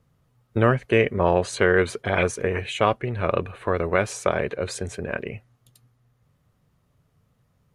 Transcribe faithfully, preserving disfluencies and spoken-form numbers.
Northgate Mall serves as a shopping hub for the west side of Cincinnati.